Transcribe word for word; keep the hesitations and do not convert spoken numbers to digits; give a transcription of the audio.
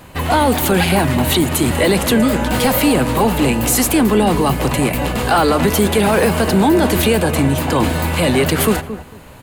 Allt för hem och fritid, elektronik, café, bowling, systembolag och apotek. Alla butiker har öppet måndag till fredag till nitton, helger till sjutton.